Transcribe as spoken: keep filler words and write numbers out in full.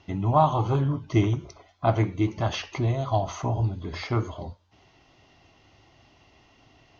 est noir velouté avec des taches claires en forme de chevron.